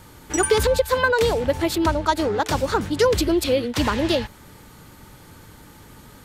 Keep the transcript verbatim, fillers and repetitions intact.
이렇게 삼십삼만 원이 오백팔십만 원까지 올랐다고 함. 이 중 지금 제일 인기 많은 게